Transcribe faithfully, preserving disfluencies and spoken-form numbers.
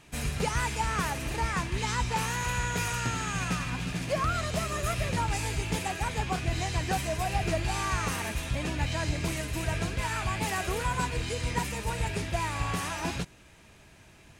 Muy oscura, de una manera dura, la virginidad te voy a quitar.